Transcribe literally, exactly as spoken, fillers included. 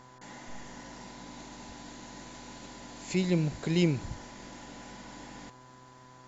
фильм клим